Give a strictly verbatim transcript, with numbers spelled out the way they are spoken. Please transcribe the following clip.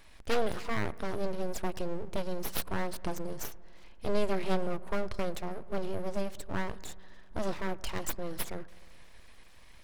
They would have while Indians worked in diggings the squire's business, and neither him nor Corn Planter, when he relieved rats, was a hard taskmaster.